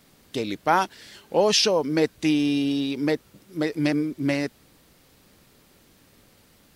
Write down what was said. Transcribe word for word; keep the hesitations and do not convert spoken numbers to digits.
κλπ. Όσο με, τη, με, με, με, με